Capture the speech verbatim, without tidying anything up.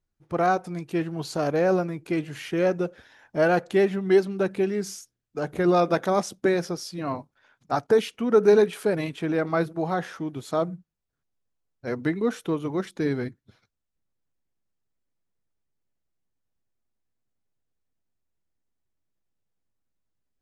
prato, nem queijo mussarela, nem queijo cheddar. Era queijo mesmo daqueles, daquela, daquelas peças assim, ó. A textura dele é diferente, ele é mais borrachudo, sabe? É bem gostoso, eu gostei, velho.